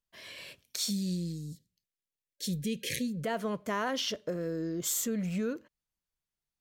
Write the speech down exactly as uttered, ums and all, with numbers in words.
qui, qui décrit davantage euh, ce lieu